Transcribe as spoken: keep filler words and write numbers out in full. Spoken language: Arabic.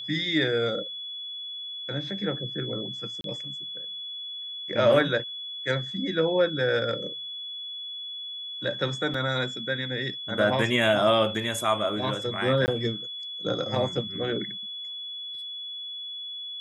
في آه، انا مش فاكر هو كان فيلم ولا مسلسل اصلا صدقني. اقول اه. لك، كان في اللي هو ال- لا طب استنى، انا انا صدقني انا ايه، انا ده هعصر الدنيا اه الدنيا صعبة قوي دلوقتي هعصر معاك دماغي ها. واجيب لك. لا لا، هعصر دماغي امم واجيب